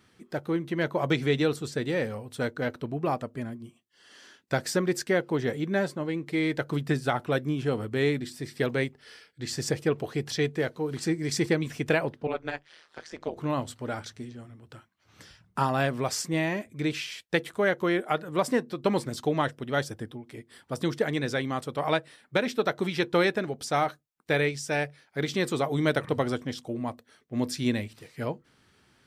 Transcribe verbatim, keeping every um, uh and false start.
takovým tím, jako abych věděl, co se děje, jo? Co, jako, jak to bublá ta pěna dní. Tak jsem vždycky jako, že i dnes novinky, takový ty základní, že jo, weby, když jsi chtěl být, když jsi se chtěl pochytřit, jako, když jsi, když jsi chtěl mít chytré odpoledne, tak si kouknul na Hospodářky, že jo, nebo tak. Ale vlastně, když teďko jako je, a vlastně to, to moc nezkoumáš, podíváš se titulky, vlastně už tě ani nezajímá, co to, ale bereš to takový, že to je ten obsah, který se, a když něco zaujme, tak to pak začneš zkoumat pomocí jiných těch, jo.